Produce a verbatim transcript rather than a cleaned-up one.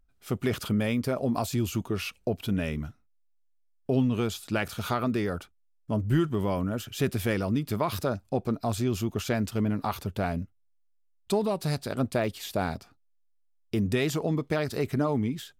verplicht gemeenten om asielzoekers op te nemen. Onrust lijkt gegarandeerd, want buurtbewoners zitten veelal niet te wachten op een asielzoekerscentrum in een achtertuin. Totdat het er een tijdje staat. In deze onbeperkt economisch